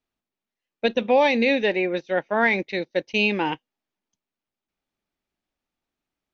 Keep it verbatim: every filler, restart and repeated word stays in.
But the boy knew that he was referring to Fatima.